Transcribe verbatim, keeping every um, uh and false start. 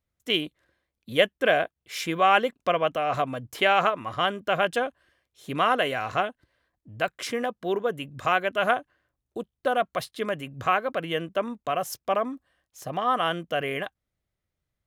अस्ति यत्र शिवालिक्‌पर्वताः मध्याः महान्तः च हिमालयाः, दक्षिणपूर्वदिग्भागतः उत्तरपश्चिमदिग्भागपर्यन्तं परस्परं समानान्तरेण